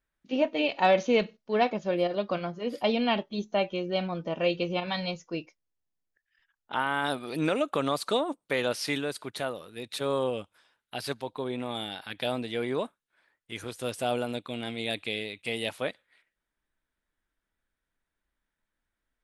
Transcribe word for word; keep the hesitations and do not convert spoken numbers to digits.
Fíjate, a ver si de pura casualidad lo conoces. Hay un artista que es de Monterrey que se llama Nesquik. Ah, no lo conozco, pero sí lo he escuchado. De hecho, hace poco vino a- acá donde yo vivo y justo estaba hablando con una amiga que, que ella fue.